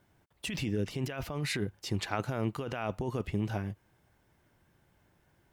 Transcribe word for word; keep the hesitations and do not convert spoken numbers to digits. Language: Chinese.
具体的添加方式请查看各大播客平台。